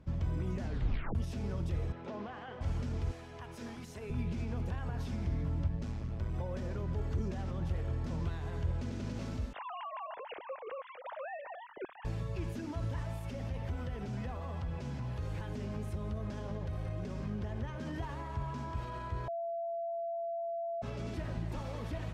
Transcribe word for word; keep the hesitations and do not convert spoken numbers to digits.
未来西のジェットマン熱い正義の魂燃えろ僕らのジェットマンいつも助けてくれるよ風にその名を呼んだならジェットジェッ